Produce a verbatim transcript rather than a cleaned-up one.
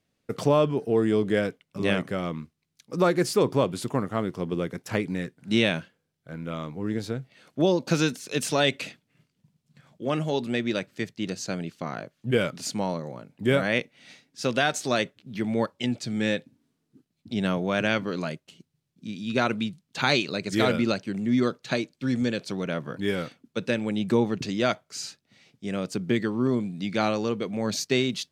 a club, or you'll get yeah. like um like it's still a club. It's the Corner Comedy Club, but like a tight knit. Yeah. And um, what were you gonna say? Well, because it's it's like one holds maybe like fifty to seventy-five. Yeah. The smaller one. Yeah. Right. So that's like your more intimate, you know, whatever. Like you, you got to be tight. Like it's yeah. got to be like your New York tight three minutes or whatever. Yeah. But then when you go over to Yucks, you know, it's a bigger room. You got a little bit more stage